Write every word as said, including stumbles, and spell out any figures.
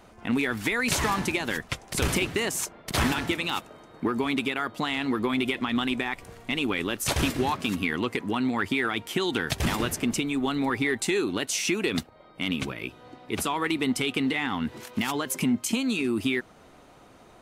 and we are very strong together. So take this. I'm not giving up. We're going to get our plan. We're going to get my money back. Anyway, let's keep walking here. Look at one more here. I killed her. Now let's continue one more here too. Let's shoot him. Anyway, it's already been taken down. Now let's continue here.